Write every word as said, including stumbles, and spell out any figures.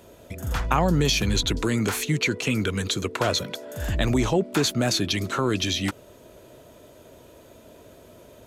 Our mission is to bring the future kingdom into the present, and we hope this message encourages you